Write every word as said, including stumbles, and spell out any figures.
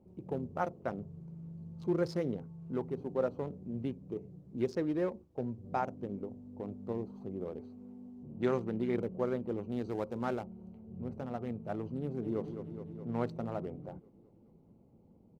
y compartan su reseña, lo que su corazón dicte. Y ese video, compártenlo con todos sus seguidores. Dios los bendiga y recuerden que los niños de Guatemala no están a la venta. Los niños de Dios no están a la venta.